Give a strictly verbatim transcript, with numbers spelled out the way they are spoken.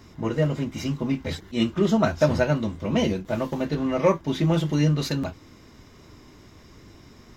bordea los veinticinco mil pesos, e incluso más, estamos sí. sacando un promedio, para no cometer un error pusimos eso pudiendo ser más.